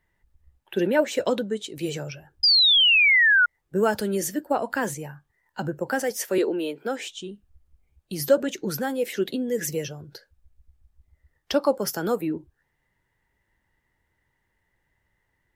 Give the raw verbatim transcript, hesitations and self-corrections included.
który miał się odbyć w jeziorze. Była to niezwykła okazja, aby pokazać swoje umiejętności i zdobyć uznanie wśród innych zwierząt. Czoko postanowił,